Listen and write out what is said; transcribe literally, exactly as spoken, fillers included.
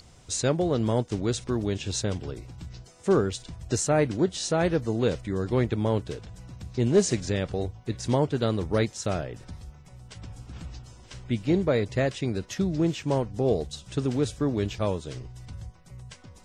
Assemble and mount the Whisper winch assembly. First, decide which side of the lift you are going to mount it. In this example, it's mounted on the right side. Begin by attaching the two winch mount bolts to the Whisper winch housing.